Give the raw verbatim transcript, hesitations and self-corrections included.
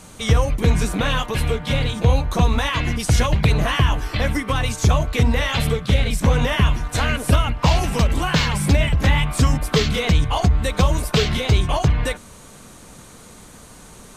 He opens his mouth, but spaghetti won't come out. He's choking how? Everybody's choking now. Spaghetti's run out. Time's up, over, plow. Snap back to spaghetti. Oh, there goes spaghetti. Oh, there